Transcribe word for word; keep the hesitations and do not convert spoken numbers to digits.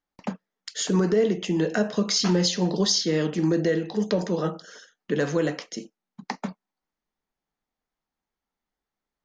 Ce modèle est une approximation grossière du modèle contemporain de la Voie lactée.